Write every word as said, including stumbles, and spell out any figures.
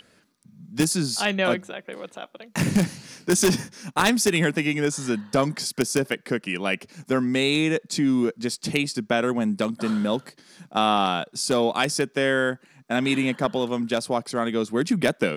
This is I know a, exactly what's happening. This is I'm sitting here thinking this is a Dunk specific cookie. Like they're made to just taste better when dunked in milk. Uh, so I sit there and I'm eating a couple of them. Jess walks around and goes, "Where'd you get those?"